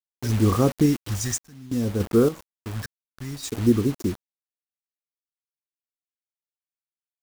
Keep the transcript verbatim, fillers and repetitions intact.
de râper les estaminets à vapeur pour grimper sur des briquets.